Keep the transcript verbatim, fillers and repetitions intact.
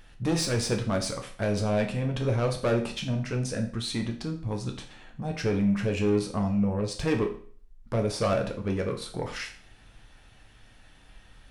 This I said to myself as I came into the house by the kitchen entrance and proceeded to deposit my trailing treasures on Nora's table by the side of a yellow squash.